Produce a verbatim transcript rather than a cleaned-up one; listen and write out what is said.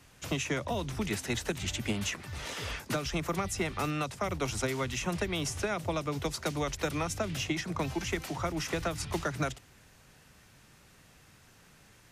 się o dwudziesta czterdzieści pięć. Dalsze informacje. Anna Twardosz zajęła dziesiąte miejsce, a Pola Bełtowska była czternasta w dzisiejszym konkursie Pucharu Świata w skokach narciarskich.